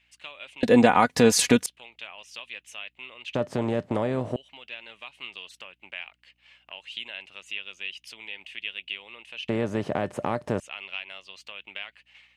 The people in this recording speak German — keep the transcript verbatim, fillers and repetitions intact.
Moskau öffnet in der Arktis Stützpunkte aus Sowjetzeiten und stationiert neue hochmoderne Waffen, so Stoltenberg. Auch China interessiere sich zunehmend für die Region und verstehe sich als Arktis-Anrainer, so Stoltenberg.